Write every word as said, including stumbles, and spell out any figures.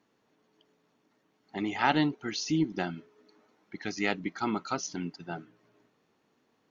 And he hadn't perceived them, because he had become accustomed to them.